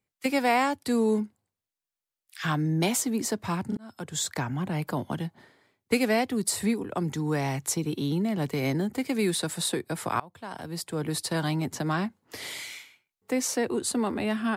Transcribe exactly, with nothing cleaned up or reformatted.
Det kan være, at du har massevis af partnere, og du skammer dig ikke over det. Det kan være, at du er i tvivl, om du er til det ene eller det andet. Det kan vi jo så forsøge at få afklaret, hvis du har lyst til at ringe ind til mig. Det ser ud som om, at jeg har